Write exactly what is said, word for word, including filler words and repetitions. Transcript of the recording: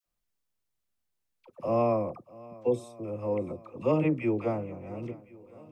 آه، بُص هاقول لك، ضهري بيوجعني، يعني عندي